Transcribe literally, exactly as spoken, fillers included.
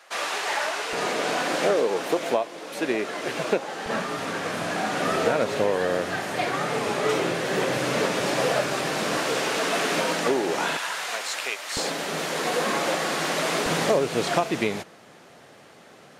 Oh, Flip-Flop City. Dinosaur. Ooh, nice cakes. Oh, this is Coffee Bean.